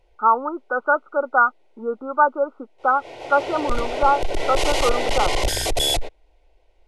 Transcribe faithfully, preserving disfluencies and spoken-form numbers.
हांवूय तसोच करतां, युट्यूबाचेर शिकतां कशें म्हणूंक जाय तशें करूंक जाय.